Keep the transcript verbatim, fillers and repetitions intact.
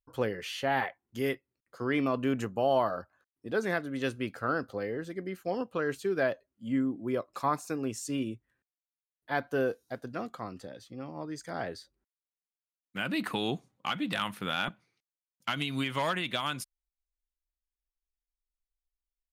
players, Shaq, get Kareem Abdul-Jabbar. It doesn't have to be just be current players. It could be former players too that you we constantly see at the at the dunk contest. You know, all these guys. That'd be cool. I'd be down for that. I mean, we've already gone